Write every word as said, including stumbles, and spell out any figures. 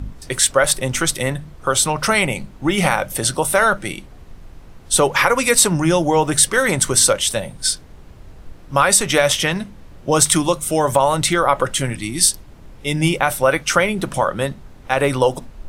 expressed interest in personal training, rehab, physical therapy. So how do we get some real-world experience with such things? My suggestion was to look for volunteer opportunities in the athletic training department at a local